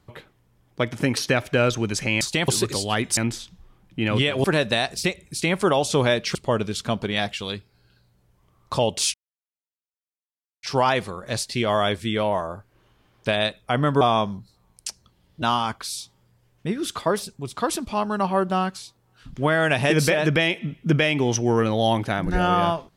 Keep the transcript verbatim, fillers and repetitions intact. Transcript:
like the thing Steph does with his hands, Stanford, with the lights. Hands, you know, yeah, Stanford had that. Stan- Stanford also had part of this company actually called Striver, S T R I V R. That I remember. Um, Knox, maybe it was Carson. Was Carson Palmer in a Hard Knocks wearing a headset? Yeah, the, the, bang, the Bengals were in a long time ago. No,